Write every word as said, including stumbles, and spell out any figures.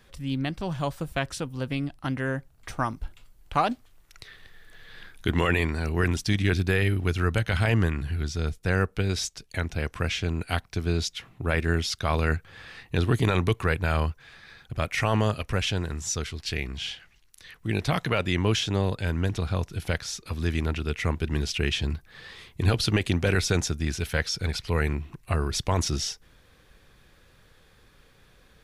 to the mental health effects of living under Trump. Todd? Good morning. Uh, we're in the studio today with Rebecca Hyman, who is a therapist, anti-oppression activist, writer, scholar, and is working on a book right now about trauma, oppression, and social change. We're going to talk about the emotional and mental health effects of living under the Trump administration in hopes of making better sense of these effects and exploring our responses.